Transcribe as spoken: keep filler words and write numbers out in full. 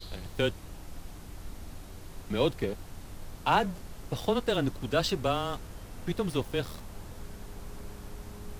מאוד כיף, עד פחות או יותר הנקודה שבה פתאום זה הופך